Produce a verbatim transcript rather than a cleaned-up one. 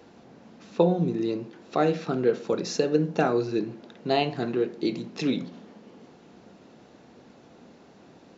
four million five hundred forty seven thousand nine hundred eighty three